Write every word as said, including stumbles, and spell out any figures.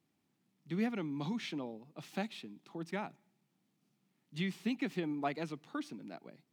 Do we have an emotional affection towards God? Do you think of him like as a person in that way?